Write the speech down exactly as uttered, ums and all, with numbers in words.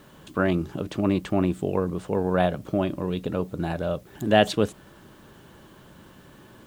spring of twenty twenty-four before we're at a point where we can open that up. And that's with